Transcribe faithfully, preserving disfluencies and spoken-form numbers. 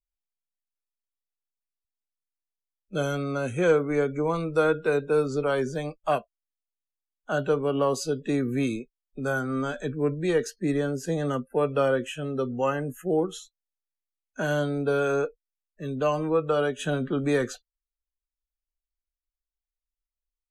Then here we are given that it is rising up at a velocity v. Then it would be experiencing an upward direction the buoyant force, and uh, in downward direction it will be experiencing